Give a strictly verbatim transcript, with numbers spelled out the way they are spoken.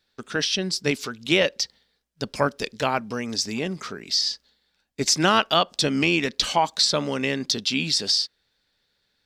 for Christians, they forget the part that God brings the increase. It's not up to me to talk someone into Jesus.